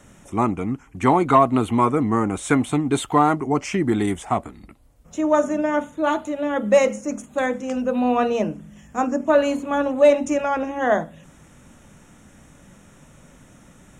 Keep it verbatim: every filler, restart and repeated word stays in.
London, Joy Gardner's mother, Myrna Simpson, described what she believes happened. She was in her flat in her bed six thirty in the morning, and the policeman went in on her.